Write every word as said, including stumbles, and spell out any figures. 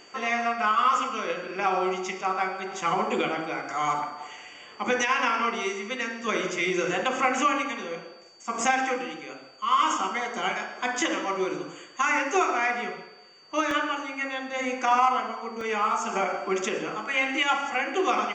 ലേഖനം ആസിഡ് എല്ലാം ഒഴിച്ചിട്ട് അതങ്ങ് ചവിട്ട് കിടക്കുക കാർ. അപ്പം ഞാൻ അവനോട് ചോദിച്ചു ഇവൻ എന്തുവായി ചെയ്തത്. എൻ്റെ ഫ്രണ്ട്സുമായിട്ട് ഇങ്ങനെ സംസാരിച്ചുകൊണ്ടിരിക്കുക. ആ സമയത്താണ് അച്ഛൻ അങ്ങോട്ട് വരുന്നു. ആ എന്തുവാ കാര്യം? ഓ ഞാൻ പറഞ്ഞു ഇങ്ങനെ എൻ്റെ ഈ കാർ അങ്ങ് കൊണ്ടുപോയി ആസിഡ് ഒഴിച്ചിട്ട്. അപ്പം എൻ്റെ ആ ഫ്രണ്ട് പറഞ്ഞു